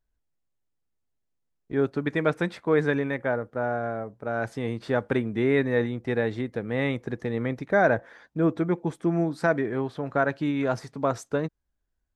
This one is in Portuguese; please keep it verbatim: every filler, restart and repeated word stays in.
YouTube tem bastante coisa ali, né, cara, pra, pra assim, a gente aprender, né, ali, interagir também, entretenimento. E, cara, no YouTube eu costumo, sabe, eu sou um cara que assisto bastante.